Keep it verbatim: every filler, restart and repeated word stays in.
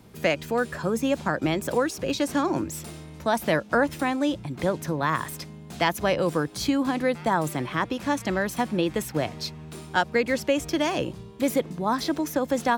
Perfect for cozy apartments or spacious homes. Plus, they're earth-friendly and built to last. That's why over two hundred thousand happy customers have made the switch. Upgrade your space today. Visit washable sofas dot